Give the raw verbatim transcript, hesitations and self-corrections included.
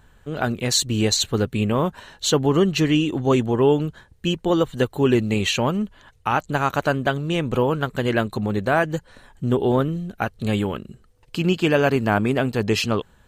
Ang S B S Filipino sa Wurundjeri Woiwurrung People of the Kulin Nation at nakakatandang miyembro ng kanilang komunidad noon at ngayon. Kinikilala rin namin ang traditional